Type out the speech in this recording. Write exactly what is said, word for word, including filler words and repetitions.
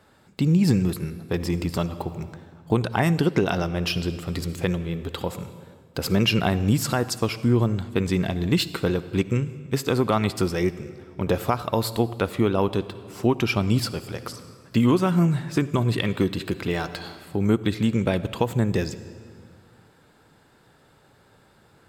die niesen müssen, wenn sie in die Sonne gucken. Rund ein Drittel aller Menschen sind von diesem Phänomen betroffen. Dass Menschen einen Niesreiz verspüren, wenn sie in eine Lichtquelle blicken, ist also gar nicht so selten. Und der Fachausdruck dafür lautet photischer Niesreflex. Die Ursachen sind noch nicht endgültig geklärt. Womöglich liegen bei Betroffenen der